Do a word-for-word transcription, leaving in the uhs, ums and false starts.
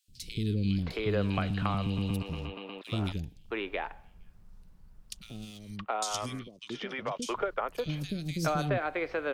Tatum, Tatum, Mike Conley. Who do you got? Who do you got? Um, um, did you leave off Luka Doncic? Uh, I, think, I, think, I think I said